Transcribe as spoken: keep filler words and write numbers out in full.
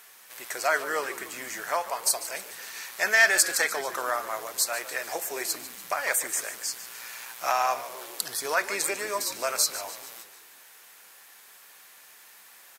because I really could use your help on something, and that is to take a look around my website and hopefully some, buy a few things. Um, and if you like these videos, let us know.